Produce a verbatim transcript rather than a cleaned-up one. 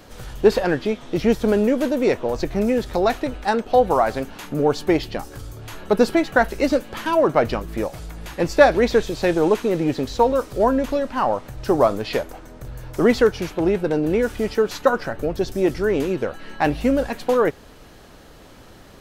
This energy is used to maneuver the vehicle as it continues collecting and pulverizing more space junk. But the spacecraft isn't powered by junk fuel. Instead, researchers say they're looking into using solar or nuclear power to run the ship. The researchers believe that in the near future, Star Trek won't just be a dream either, and human exploration